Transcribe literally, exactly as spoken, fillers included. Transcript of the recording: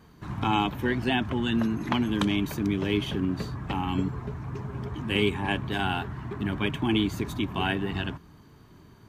Uh, for example, in one of their main simulations, um, they had, uh, you know, by twenty sixty-five, they had a